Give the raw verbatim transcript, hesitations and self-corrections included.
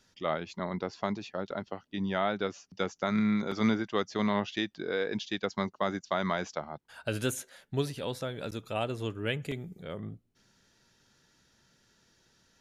gleich. Ne? Und das fand ich halt einfach genial, dass, dass dann so eine Situation noch steht, äh, entsteht, dass man quasi zwei Meister hat. Also das muss ich auch sagen, also gerade so Ranking, ähm,